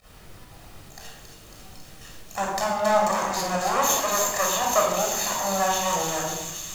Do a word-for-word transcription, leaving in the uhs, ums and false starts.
Это много узнаваешь, расскажи по методу умножения.